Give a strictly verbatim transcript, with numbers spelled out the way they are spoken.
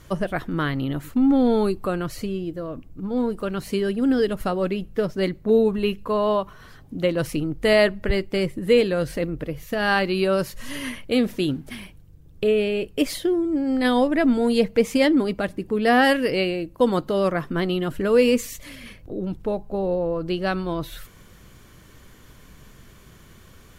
de Rachmaninoff, muy conocido, muy conocido y uno de los favoritos del público, de los intérpretes, de los empresarios, en fin. Eh, es una obra muy especial, muy particular, eh, como todo Rachmaninoff lo es, un poco, digamos,